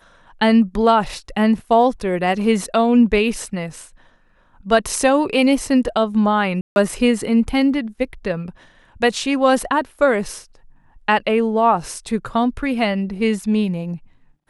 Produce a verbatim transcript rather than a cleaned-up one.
and blushed and faltered at his own baseness. But so innocent of mind was his intended victim that she was at first at a loss to comprehend his meaning.